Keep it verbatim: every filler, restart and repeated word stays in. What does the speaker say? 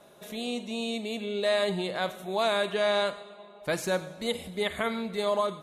في دين الله أفواجا فسبح بحمد ربك